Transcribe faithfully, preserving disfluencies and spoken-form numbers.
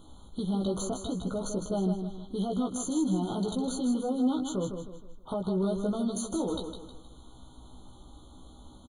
He had accepted the gossip then. He had not seen her, and it all seemed very natural, hardly worth a moment's thought.